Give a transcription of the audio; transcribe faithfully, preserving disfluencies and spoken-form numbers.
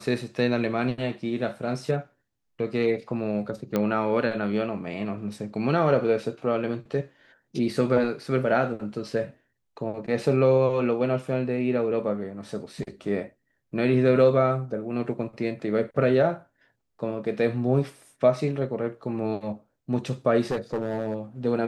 sé si está en Alemania y hay que ir a Francia, creo que es como casi que una hora en avión o menos, no sé, como una hora puede ser probablemente, y súper súper barato, entonces como que eso es lo, lo bueno al final de ir a Europa, que no sé, pues si es que no eres de Europa, de algún otro continente y vais para allá, como que te es muy fácil recorrer como muchos países como de una